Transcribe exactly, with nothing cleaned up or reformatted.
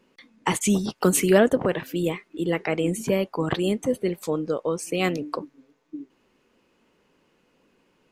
Así concibió la topografía y la carencia de corrientes del fondo oceánico.